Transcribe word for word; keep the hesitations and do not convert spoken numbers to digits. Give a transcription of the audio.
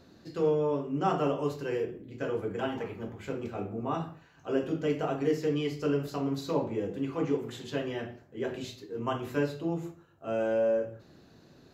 To nadal ostre gitarowe granie, tak jak na poprzednich albumach, ale tutaj ta agresja nie jest celem w samym sobie. Tu nie chodzi o wykrzyczenie jakichś manifestów, e,